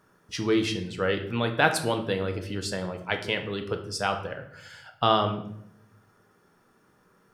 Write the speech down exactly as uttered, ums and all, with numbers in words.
situations, right? And like, that's one thing, like if you're saying like, I can't really put this out there. Um,